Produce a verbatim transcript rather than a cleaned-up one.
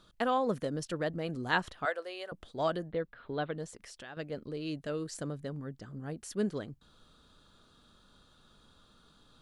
At all of them, Mister Redmayne laughed heartily and applauded their cleverness extravagantly, though some of them were downright swindling.